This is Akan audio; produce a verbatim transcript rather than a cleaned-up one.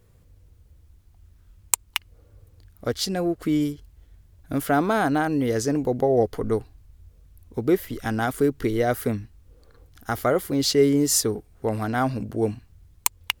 Ɔkyena wukui, mframa a n'ano yɛ dzen bɔbɔ wɔ po do. Obefi anafo epuei afam. Afarefo nhyiamu yi nsiw wɔ hɔn ahoboa mu.